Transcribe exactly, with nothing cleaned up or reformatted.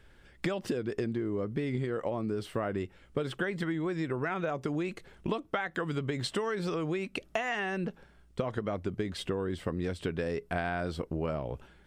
guilted into uh, being here on this Friday. But it's great to be with you to round out the week, look back over the big stories of the week, and talk about the big stories from yesterday as well.